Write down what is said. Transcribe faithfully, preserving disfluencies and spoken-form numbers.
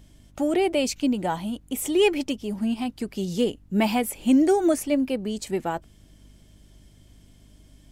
पूरे देश की निगाहें इसलिए भी टिकी हुई हैं क्योंकि ये महज हिंदू मुस्लिम के बीच विवाद